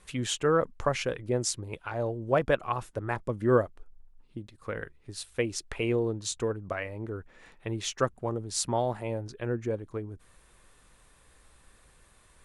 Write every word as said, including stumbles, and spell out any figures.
If you stir up Prussia against me, I'll wipe it off the map of Europe, he declared, his face pale and distorted by anger, and he struck one of his small hands energetically with